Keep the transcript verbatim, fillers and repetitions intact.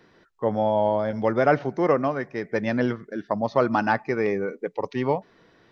como en Volver al Futuro, ¿no? De que tenían el, el famoso almanaque de, de- deportivo